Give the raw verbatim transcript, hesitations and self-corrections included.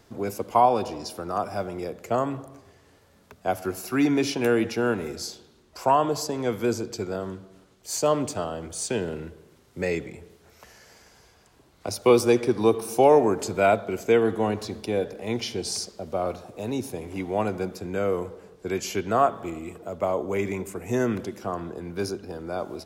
with apologies for not having yet come, after three missionary journeys, promising a visit to them sometime soon, maybe. I suppose they could look forward to that, but if they were going to get anxious about anything, he wanted them to know that it should not be about waiting for him to come and visit him. That was